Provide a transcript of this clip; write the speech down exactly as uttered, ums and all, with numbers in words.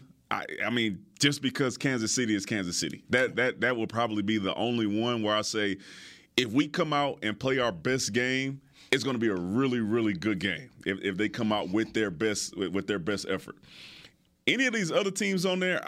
I, I mean, just because Kansas City is Kansas City. That that that will probably be the only one where I say, if we come out and play our best game, it's going to be a really, really good game. If if they come out with their best with their best effort. Any of these other teams on there,